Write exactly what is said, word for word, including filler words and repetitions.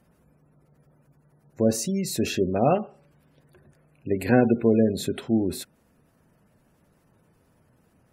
Voici ce schéma. Les grains de pollen se trouvent